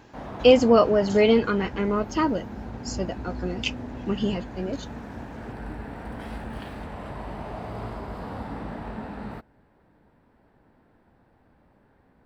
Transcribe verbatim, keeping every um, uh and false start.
is what was written on the emerald tablet, said the alchemist when he had finished.